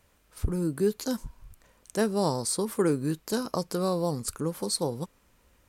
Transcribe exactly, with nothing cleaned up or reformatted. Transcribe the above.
Flugute. Det var så flugute at det var vanskelig å få sove.